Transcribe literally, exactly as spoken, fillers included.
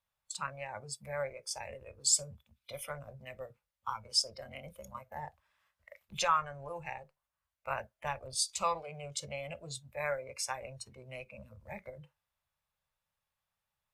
time, yeah, I was very excited. It was so different. I've never obviously done anything like that. John and Lou had, but that was totally new to me, and it was very exciting to be making a record.